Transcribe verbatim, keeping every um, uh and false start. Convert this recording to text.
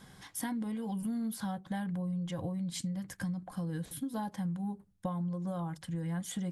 Sen böyle uzun saatler boyunca oyun içinde tıkanıp kalıyorsun. Zaten bu bağımlılığı artırıyor. Yani sürekli